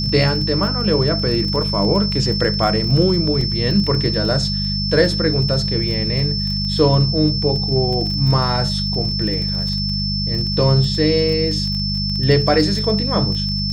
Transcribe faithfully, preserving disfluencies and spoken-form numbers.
De antemano le voy a pedir por favor que se prepare muy muy bien, porque ya las tres preguntas que vienen son un poco más complejas. Entonces, ¿le parece si continuamos?